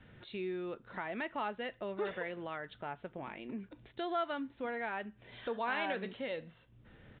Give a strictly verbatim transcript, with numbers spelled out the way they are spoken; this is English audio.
to cry in my closet over a very large glass of wine. Still love them, swear to God. The wine um, or the kids?